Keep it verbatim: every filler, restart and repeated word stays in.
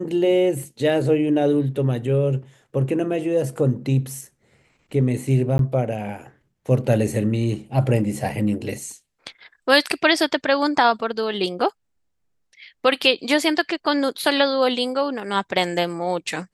inglés, ya soy un adulto mayor. ¿Por qué no me ayudas con tips que me sirvan para fortalecer mi aprendizaje en inglés? Pues que por eso te preguntaba por Duolingo, porque yo siento que con du- solo Duolingo uno no aprende mucho.